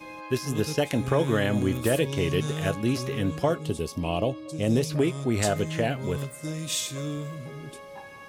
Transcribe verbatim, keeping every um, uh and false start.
This is the second program we've dedicated, at least in part, to this model, and this week we have a chat with